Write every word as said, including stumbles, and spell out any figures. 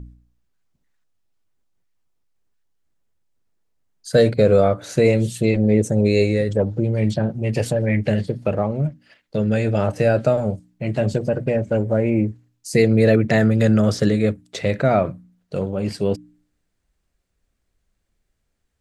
सही कह रहे हो आप। सेम सेम मेरे संग भी यही है। जब भी मैं इंटर्न मैं जैसे मैं इंटर्नशिप कर रहा हूँ तो मैं वहां से आता हूँ इंटर्नशिप करके, तब भाई सेम मेरा भी टाइमिंग है नौ से लेके छः का। तो वही सुबह